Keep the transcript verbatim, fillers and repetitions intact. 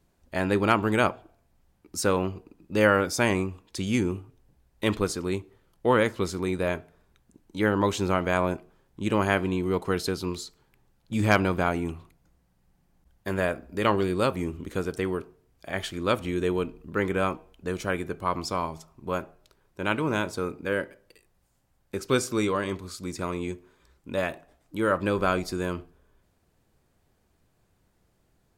and they would not bring it up. So they're saying to you implicitly or explicitly that your emotions aren't valid, you don't have any real criticisms, you have no value, and that they don't really love you, because if they were actually loved you, they would bring it up, they would try to get the problem solved. But they're not doing that, so they're explicitly or implicitly telling you that you're of no value to them.